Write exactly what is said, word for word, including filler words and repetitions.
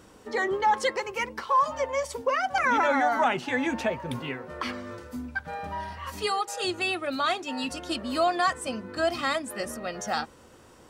Your nuts are gonna get cold in this weather. You know, you're right. Here, you take them, dear. Fuel T V reminding you to keep your nuts in good hands this winter.